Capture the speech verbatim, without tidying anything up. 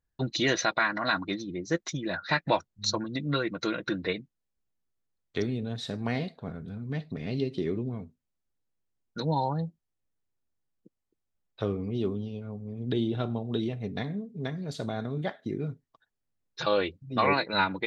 Không khí ở Sapa nó làm cái gì đấy rất chi là khác bọt Ừ. so với những nơi mà tôi đã từng đến. Kiểu như nó sẽ mát và nó mát mẻ dễ chịu đúng không? Đúng rồi. Thường ví dụ như ông đi hôm ông đi á, thì nắng nắng ở Sapa nó gắt dữ. Trời, Ví nó dụ lại là một